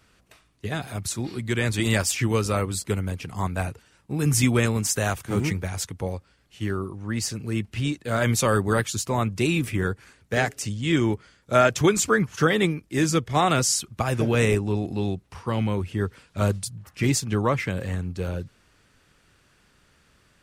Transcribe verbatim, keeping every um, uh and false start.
Yeah, absolutely. Good answer. Yes, she was. I was going to mention on that. Lindsay Whalen staff coaching mm-hmm. basketball here recently. Pete, uh, I'm sorry, we're actually still on Dave here. Back to you. Uh, Twin Spring training is upon us. By the way, a little little promo here. Uh, Jason DeRusha and uh,